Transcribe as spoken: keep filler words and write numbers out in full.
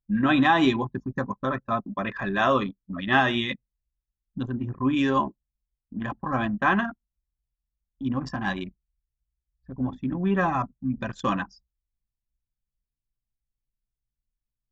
no hay nadie, vos te fuiste a acostar, estaba tu pareja al lado y no hay nadie, no sentís ruido, mirás por la ventana y no ves a nadie. O sea, como si no hubiera personas.